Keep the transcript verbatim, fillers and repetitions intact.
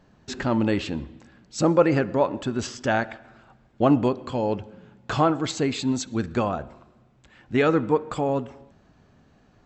This combination. Somebody had brought into the stack one book called Conversations with God, the other book called